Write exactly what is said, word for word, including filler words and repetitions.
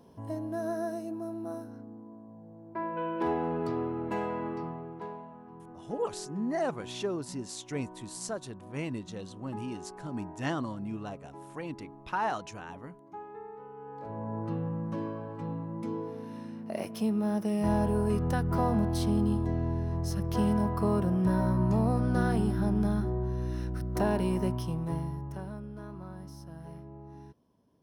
and I, Mama. A horse never shows his strength to such advantage as when he is coming down on you like a frantic pile driver. 駅まで歩いた小道に咲き残る名もない花、二人で決め